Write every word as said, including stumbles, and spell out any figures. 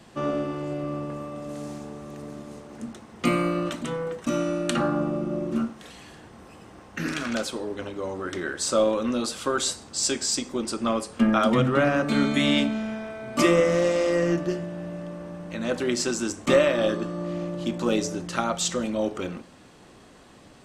And that's what we're going to go over here. So in those first six sequence of notes, I would rather be dead. And after he says this dead, he plays the top string open.